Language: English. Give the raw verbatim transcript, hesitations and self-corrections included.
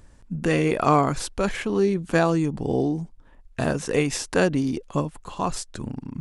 They are especially valuable as a study of costume.